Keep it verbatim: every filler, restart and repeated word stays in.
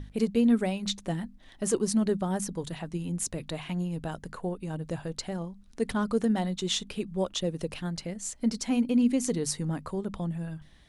It had been arranged that, as it was not advisable to have the inspector hanging about the courtyard of the hotel, the clerk or the manager should keep watch over the Countess and detain any visitors who might call upon her.